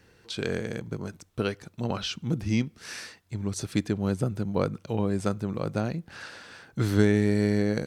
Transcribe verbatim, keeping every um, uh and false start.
שבאמת פרק ממש מדהים, אם לא צפיתם או האזנתם, או האזנתם לו עדיין. ו...